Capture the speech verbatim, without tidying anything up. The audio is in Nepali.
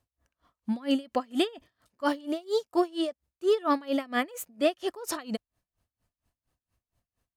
मैले पहिले कहिल्यै कोही यति रमाइला मानिस देखेको छैन!